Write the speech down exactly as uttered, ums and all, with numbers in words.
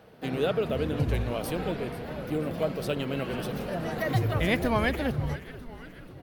Continuidad, pero también de mucha innovación porque tiene unos cuantos años menos que nosotros. En este momento